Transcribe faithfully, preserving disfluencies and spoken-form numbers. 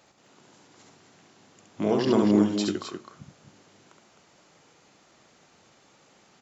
можно мультик